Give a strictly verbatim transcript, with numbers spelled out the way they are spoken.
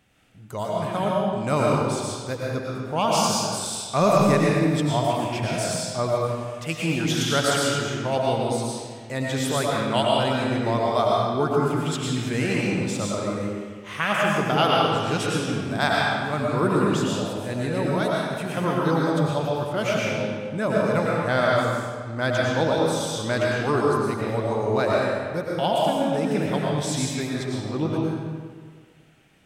Gotenhelm knows that the process of getting things off your chest, of taking your stressors, your problems, and just like not letting them be bottled up, working through just conveying to somebody, half of the battle is just doing that. You unburden yourself. And you know what? If you have a real mental health professional, no, they don't have magic bullets or magic words that make it all go away. But often they can help you see things a little bit